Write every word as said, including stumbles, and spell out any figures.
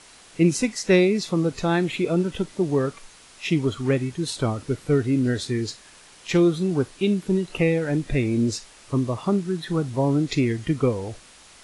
In six days from the time she undertook the work, she was ready to start with thirty nurses, chosen with infinite care and pains from the hundreds who had volunteered to go.